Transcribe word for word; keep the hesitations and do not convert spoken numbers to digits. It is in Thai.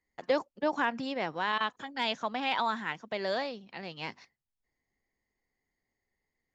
ด้วยด้วยความที่แบบว่าข้างในเขาไม่ให้เอาอาหารเข้าไปเลยอะไรอย่างเงี้ย